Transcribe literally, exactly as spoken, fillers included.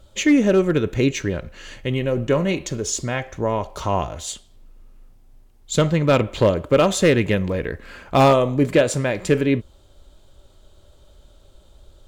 make sure you head over to the Patreon and, you know, donate to the Smacked Raw cause. Something about a plug, but I'll say it again later. Um, we've got some activity.